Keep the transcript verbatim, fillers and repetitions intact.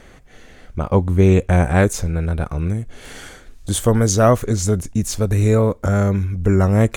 maar ook weer uh, uitzenden naar de ander. Dus voor mezelf is dat iets wat heel um, belangrijk